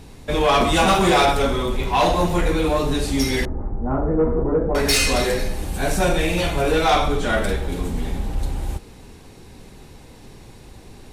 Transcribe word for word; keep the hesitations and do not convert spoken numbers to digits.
तो आप यहाँ को याद कर रहे हो कि how comfortable was this unit. यहाँ के लोग तो बड़े पॉलिटिक्स वाले, ऐसा नहीं है, हर जगह आपको चार टाइप के लोग